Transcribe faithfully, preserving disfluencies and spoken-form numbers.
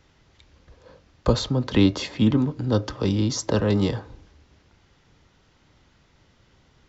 посмотреть фильм на твоей стороне